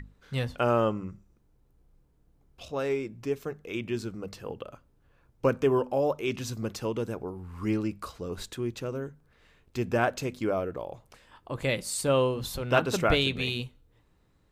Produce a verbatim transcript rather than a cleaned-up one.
yes, um, play different ages of Matilda, but they were all ages of Matilda that were really close to each other. Did that take you out at all? Okay, so so not the baby, me.